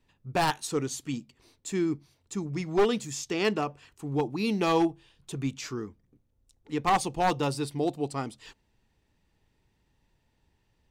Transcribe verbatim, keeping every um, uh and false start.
bat, so to speak, to, to be willing to stand up for what we know to be true. The Apostle Paul does this multiple times.